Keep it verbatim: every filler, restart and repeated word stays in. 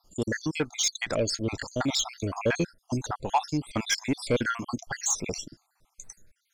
Die Länge besteht aus vulkanischem Geröll, unterbrochen von Schneefeldern und Eisflächen.